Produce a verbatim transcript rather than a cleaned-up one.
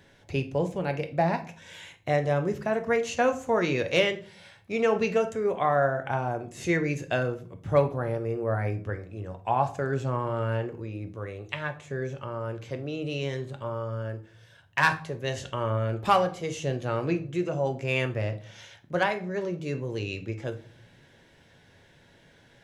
people when I get back. And um, we've got a great show for you. And, you know, we go through our um, series of programming where I bring, you know, authors on, we bring actors on, comedians on, activists on, politicians on. We do the whole gambit. But I really do believe, because